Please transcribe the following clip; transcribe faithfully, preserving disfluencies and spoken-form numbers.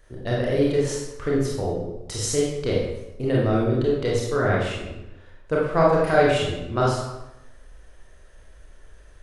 of Edith's principle to seek death in a moment of desperation. The provocation must